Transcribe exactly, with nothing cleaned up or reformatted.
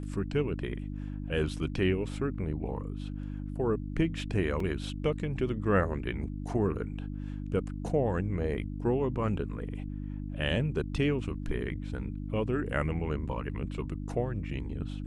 fertility, as the tail certainly was, for a pig's tail is stuck into the ground in Courland, that the corn may grow abundantly, and the tails of pigs and other animal embodiments of the corn genius